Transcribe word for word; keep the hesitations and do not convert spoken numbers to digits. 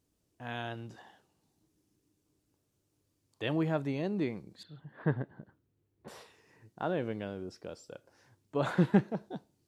And then we have the endings. I'm not even going to discuss that. But